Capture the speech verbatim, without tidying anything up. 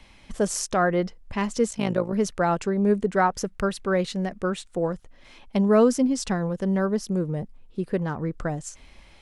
Thus started, passed his hand over his brow to remove the drops of perspiration that burst forth, and rose in his turn with a nervous movement he could not repress.